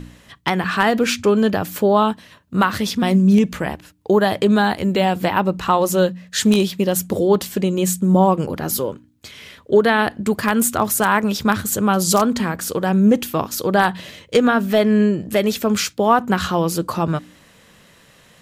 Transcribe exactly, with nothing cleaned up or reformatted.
Eine halbe Stunde davor mache ich mein Meal Prep oder immer in der Werbepause schmiere ich mir das Brot für den nächsten Morgen oder so. Oder du kannst auch sagen, ich mache es immer sonntags oder mittwochs oder immer wenn, wenn ich vom Sport nach Hause komme.